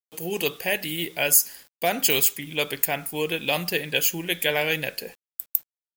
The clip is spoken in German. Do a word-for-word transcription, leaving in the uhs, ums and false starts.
Bruder Paddy als Banjospieler bekannt wurde, lernte in der Schule Klarinette.